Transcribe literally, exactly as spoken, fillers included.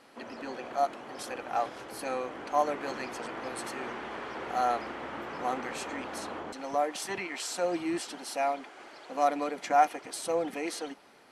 to be building up instead of out. So taller buildings as opposed to um, longer streets. In a large city, you're so used to the sound of automotive traffic. It's so invasive.